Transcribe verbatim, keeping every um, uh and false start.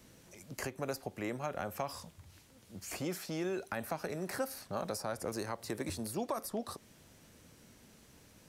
kriegt man das Problem halt einfach viel, viel einfacher in den Griff. Ne? Das heißt also, ihr habt hier wirklich einen super Zug.